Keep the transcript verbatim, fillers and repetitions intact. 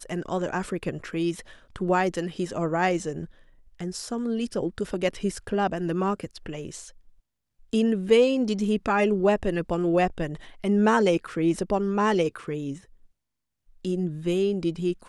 and other African trees to widen his horizon, and some little to forget his club and the marketplace. In vain did he pile weapon upon weapon, and malacries upon malacries. In vain did he